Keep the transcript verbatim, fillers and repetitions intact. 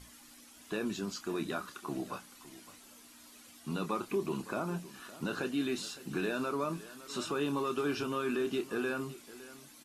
Темзинского яхт-клуба. На борту «Дункана» находились Гленарван со своей молодой женой леди Элен,